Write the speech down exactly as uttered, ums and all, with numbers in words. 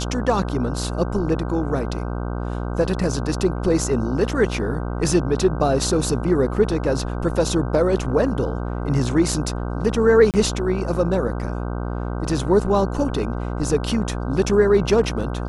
extra documents of political writing. That it has a distinct place in literature is admitted by so severe a critic as Professor Barrett Wendell in his recent Literary History of America. It is worthwhile quoting his acute literary judgment